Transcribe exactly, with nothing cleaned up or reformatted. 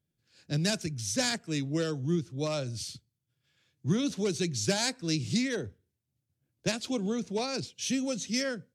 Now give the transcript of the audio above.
And that's exactly where Ruth was. Ruth was exactly here. That's what Ruth was. She was here.